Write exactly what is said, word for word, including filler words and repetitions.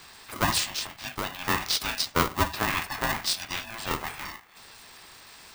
The rest from some people in the United States, but one kind of currency they use over here.